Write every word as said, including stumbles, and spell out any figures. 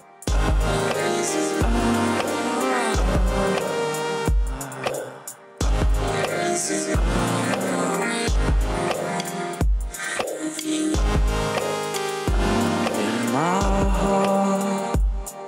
In my heart,